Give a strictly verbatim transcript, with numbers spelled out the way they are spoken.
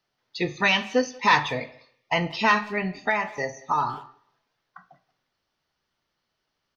To Francis Patrick and Catherine Frances Hogg.